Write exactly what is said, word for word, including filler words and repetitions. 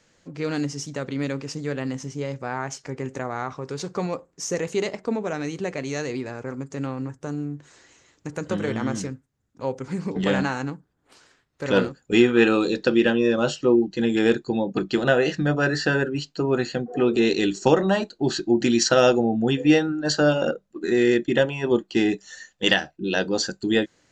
que uno necesita primero, qué sé yo, las necesidades básicas, que el trabajo, todo eso es como, se refiere, es como para medir la calidad de vida, realmente no, no es tan, no es tanto Mm, programación, o, o para ya. nada, ¿no? Pero Claro, bueno, oye, pero esta pirámide de Maslow tiene que ver como, porque una vez me parece haber visto, por ejemplo, que el Fortnite us- utilizaba como muy bien esa eh, pirámide porque, mira, la cosa estúpida